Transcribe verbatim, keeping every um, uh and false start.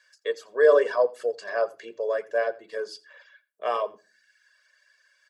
it's really helpful to have people like that because, um,